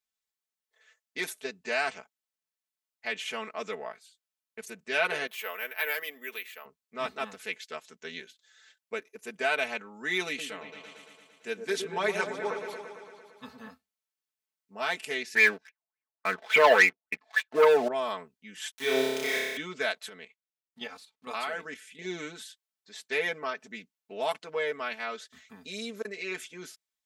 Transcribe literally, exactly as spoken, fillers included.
If the data had shown otherwise, if the data had shown, and, and I mean really shown, not, mm-hmm. not the fake stuff that they used, but if the data had really shown that this might have worked, mm-hmm. my case is, I'm sorry, it's still wrong. You still can't do that to me. Yes. I right. refuse to stay in my, to be blocked away in my house, mm-hmm. even if you